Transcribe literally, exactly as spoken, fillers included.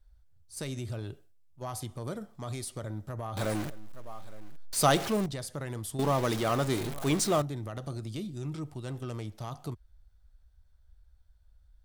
செய்திகள் வாசிப்பவர் Maheswaran Prabhakaran. Cyclone jasper எனும் சூறாவளியானது குயின்ஸ்லாந்தின் வடபகுதியை இன்று புதன்கிழமை தாக்கும்